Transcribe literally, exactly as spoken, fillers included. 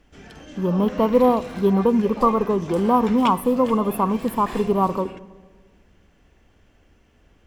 என்னை தவிர என்னுடன் இருப்பவர்கள் எல்லாருமே அசைவ உணவு சமைத்து சாப்பிடுகிறார்கள்.